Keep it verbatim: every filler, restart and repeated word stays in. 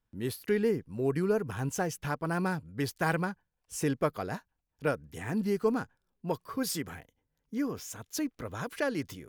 मिस्त्रीले मोड्युलर भान्सा स्थापनामा विस्तारमा शिल्पकला र ध्यान दिएकोमा म खुसी भएँ। यो साँच्चै प्रभावशाली थियो।